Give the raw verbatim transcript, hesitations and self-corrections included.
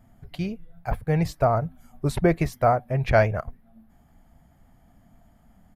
Turkey, Afghanistan, Uzbekistan and China.